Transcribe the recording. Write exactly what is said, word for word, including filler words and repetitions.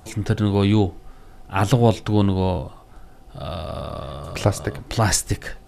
Тэр нөгөө юу алга болдгоо нөгөө пластик пластик